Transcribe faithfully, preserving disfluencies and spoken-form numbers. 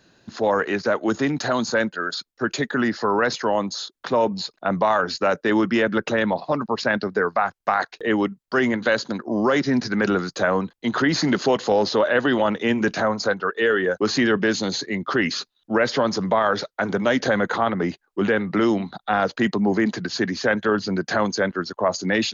for is that within town centres, particularly for restaurants, clubs and bars, that they would be able to claim one hundred percent of their V A T back. It would bring investment right into the middle of the town, increasing the footfall so everyone in the town centre area will see their business increase. Restaurants and bars and the nighttime economy will then bloom as people move into the city centres and the town centres across the nation.